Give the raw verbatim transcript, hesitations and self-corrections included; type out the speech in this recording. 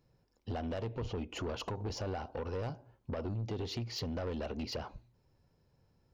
Landare pozoitsu askok bezala, ordea, badu interesik sendabelar gisa.